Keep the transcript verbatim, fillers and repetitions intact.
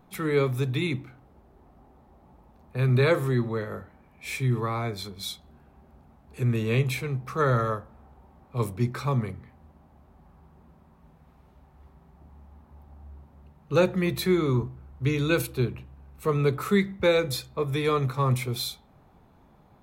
mystery of the deep, and everywhere she rises in the ancient prayer of becoming. Let me too be lifted from the creek beds of the unconscious,